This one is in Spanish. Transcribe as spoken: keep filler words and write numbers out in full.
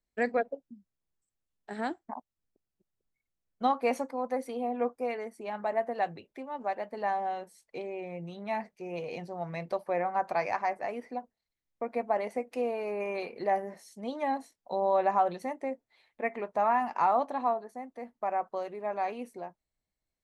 Recuerdo. Ajá. No, que eso que vos decís es lo que decían varias de las víctimas, varias de las eh, niñas que en su momento fueron atraídas a esa isla, porque parece que las niñas o las adolescentes reclutaban a otras adolescentes para poder ir a la isla.